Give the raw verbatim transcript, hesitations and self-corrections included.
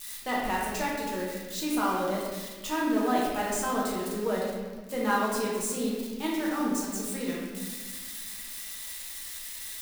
That path attracted her. She followed it, charmed alike by the solitude of the wood, the novelty of the sea, and her own sense of freedom.